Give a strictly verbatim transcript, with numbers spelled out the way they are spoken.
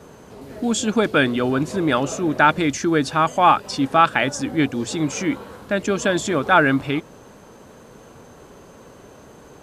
故事绘本有文字描述，搭配趣味插画，启发孩子阅读兴趣。但就算是有大人陪，